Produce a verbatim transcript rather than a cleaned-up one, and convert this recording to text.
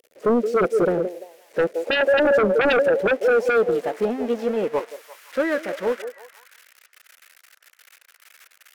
雰囲気をつらう。特攻工場トヨタ東京整備学園理事名簿。トヨタ東